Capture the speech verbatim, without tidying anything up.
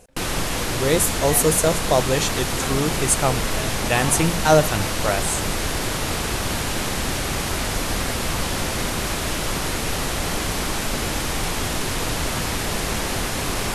Grist also self-published it through his company, Dancing Elephant Press.